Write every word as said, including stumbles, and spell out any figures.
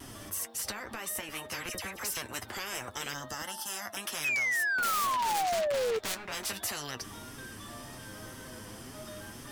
Start by saving thirty-three percent with Prime on all body care and candles. Bunch of tulip.